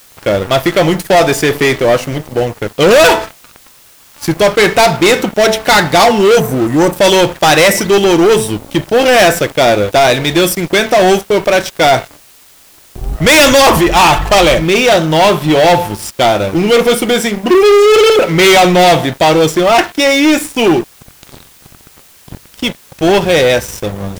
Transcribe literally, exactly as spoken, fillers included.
cara. Mas fica muito foda esse efeito, eu acho muito bom, cara. Hã? Se tu apertar B, tu pode cagar um ovo. E o outro falou, parece doloroso. Que porra é essa, cara? Tá, ele me deu cinquenta ovos pra eu praticar. sessenta e nove! Ah, qual é? sessenta e nove ovos, cara. O número foi subir assim. sessenta e nove. Parou assim. Ah, que isso? Que porra é essa, mano?